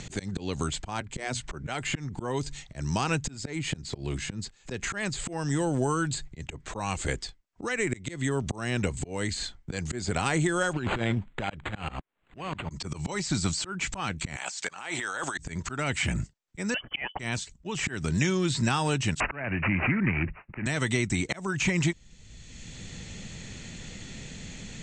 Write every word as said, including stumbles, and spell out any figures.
Thing delivers podcast production, growth, and monetization solutions that transform your words into profit. Ready to give your brand a voice? Then visit I hear everything dot com. Welcome to the Voices of Search podcast and I Hear Everything production. In this podcast, we'll share the news, knowledge, and strategies you need to navigate the ever-changing